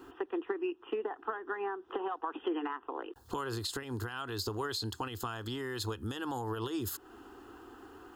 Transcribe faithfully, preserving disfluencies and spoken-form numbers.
to contribute to that program to help our student athletes. Florida's extreme drought is the worst in twenty-five years with minimal relief.